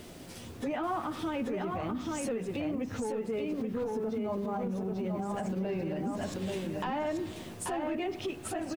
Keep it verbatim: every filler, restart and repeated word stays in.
We are a hybrid event, a hybrid so it's being recorded. So it's being recorded. We've also got an online audience at the moment. At the moment. Um, so um, we're going to keep questions.